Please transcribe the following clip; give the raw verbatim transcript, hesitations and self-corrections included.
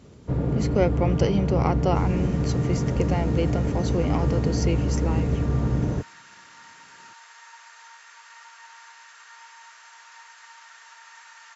This could have prompted him to utter unsophisticated and blatant falsehood in order to save his life.